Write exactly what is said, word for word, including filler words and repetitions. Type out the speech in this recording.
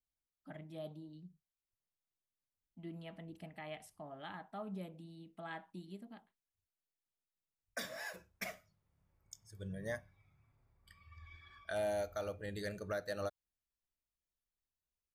Kerja di dunia pendidikan kayak sekolah atau jadi pelatih gitu, Kak? Sebenarnya eh, kalau pendidikan kepelatihan olahraga